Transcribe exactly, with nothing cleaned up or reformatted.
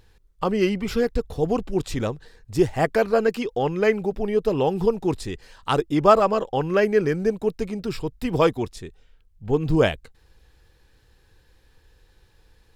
আমি এই বিষয়ে একটা খবর পড়ছিলাম যে হ্যাকাররা নাকি অনলাইন গোপনীয়তা লঙ্ঘন করছে আর এবার আমার অনলাইনে লেনদেন করতে কিন্তু সত্যিই ভয় করছে। বন্ধু এক